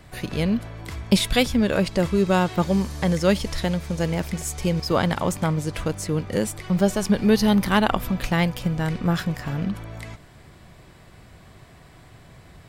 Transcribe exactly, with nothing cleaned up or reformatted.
für ihn. Ich spreche mit euch darüber, warum eine solche Trennung von seinem Nervensystem so eine Ausnahmesituation ist und was das mit Müttern, gerade auch von Kleinkindern, machen kann.